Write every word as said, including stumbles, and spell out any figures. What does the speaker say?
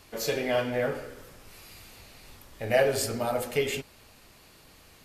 sitting on there, and that is the modification